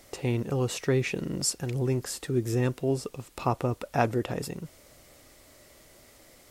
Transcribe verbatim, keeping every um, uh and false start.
contain illustrations and links to examples of pop-up advertising.